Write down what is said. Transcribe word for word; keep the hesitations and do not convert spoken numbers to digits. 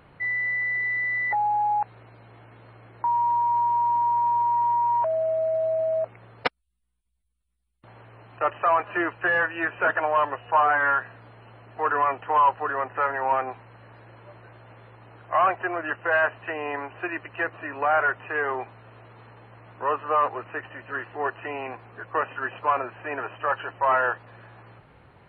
Touchdown two, Fairview, second alarm of fire, forty-one twelve, forty-one seventy-one. Arlington with your fast team, City Poughkeepsie, ladder two. Roosevelt with sixty-three fourteen. Requested to respond to the scene of a structure fire.